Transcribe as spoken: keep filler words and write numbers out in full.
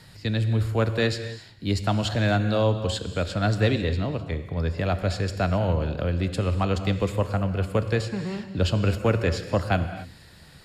muy fuertes y estamos generando pues, personas débiles, ¿no? Porque, como decía la frase esta, ¿no? O el, o el dicho, los malos tiempos forjan hombres fuertes, uh-huh. Los hombres fuertes forjan